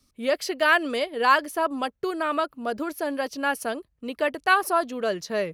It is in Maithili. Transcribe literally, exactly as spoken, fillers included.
यक्षगानमे रागसब मट्टू नामक मधुर संरचना सङ्ग निकटतासँ जुड़ल छै।